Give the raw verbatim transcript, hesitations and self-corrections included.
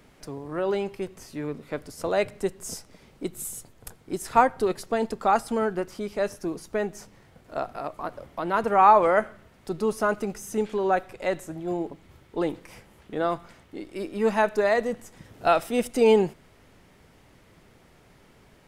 to relink it, you have to select it. It's, it's hard to explain to customer that he has to spend uh, uh, another hour to do something simple like add a new link. You know, y you have to edit uh, fifteen